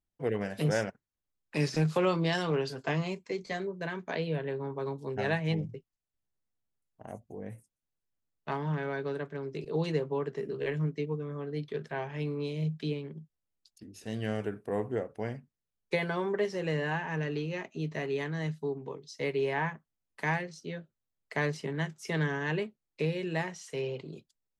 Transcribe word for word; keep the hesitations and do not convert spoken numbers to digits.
Pero Es, Venezuela. eso es colombiano, pero eso están este, echando trampa ahí, ¿vale? Como para confundir a Ah, la pues. gente. Ah, pues. Vamos a ver, va con otra preguntita. Uy, deporte. Tú que eres un tipo que, mejor dicho, trabaja en E S P N. Sí, señor, el propio, ah, pues. ¿Qué nombre se le da a la Liga Italiana de Fútbol? Serie A, Calcio, Calcio Nazionale, e la Serie.